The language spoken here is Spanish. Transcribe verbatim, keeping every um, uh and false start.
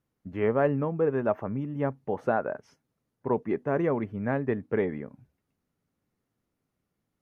Lleva el nombre de la familia Posadas, propietaria original del predio.